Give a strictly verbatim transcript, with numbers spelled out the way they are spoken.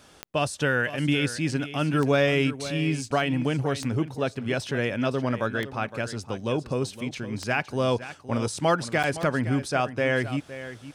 Buster, Buster N B A season N B A underway. Season underway. Teased Brian Windhorst in the Hoop Collective yesterday. Another one of our great podcasts is The Low Post featuring Zach Lowe, one of the smartest guys covering hoops out there. He